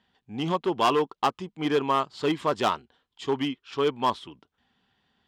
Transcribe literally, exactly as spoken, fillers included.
নিহত বালক আতিফ মীরের মা শরীফা জান। ছবি শোয়েব মাসুদ।